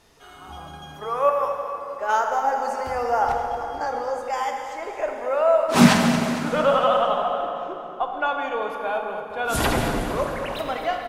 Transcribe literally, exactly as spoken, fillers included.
Bro गाता ना कुछ नहीं होगा, अपना रोज का है, चिल कर ब्रो। अपना भी रोज का है ब्रो, चलो ब्रो तो मर गया।